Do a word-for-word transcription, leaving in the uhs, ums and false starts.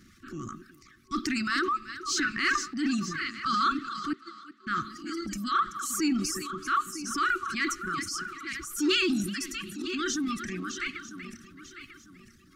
Отримаємо, що f дорівнює а на два синуси кута сорок п'ять градусів. З цієї рівності можемо отримати